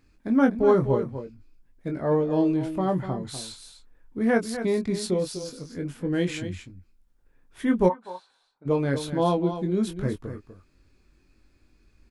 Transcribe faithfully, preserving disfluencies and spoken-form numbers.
In my boyhood, in our lonely farmhouse, we had scanty sources of information. Few books, and only a small weekly newspaper.